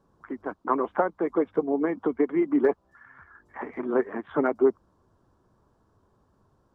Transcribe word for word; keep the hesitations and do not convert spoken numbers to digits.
nonostante questo momento terribile, sono a due